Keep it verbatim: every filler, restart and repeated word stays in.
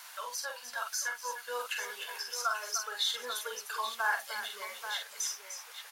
It also conducts several field training exercises where students lead combat engineering missions.